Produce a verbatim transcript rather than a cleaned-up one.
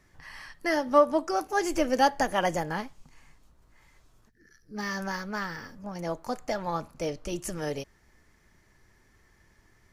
だからぼ僕はポジティブだったからじゃない？まあまあまあ、ごめんね、怒ってもって言っていつもより